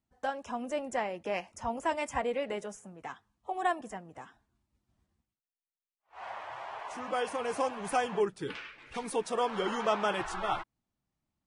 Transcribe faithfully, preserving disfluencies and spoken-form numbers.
어떤 경쟁자에게 정상의 자리를 내줬습니다. 홍우람 기자입니다. 출발선에 선 우사인 볼트. 평소처럼 여유만만했지만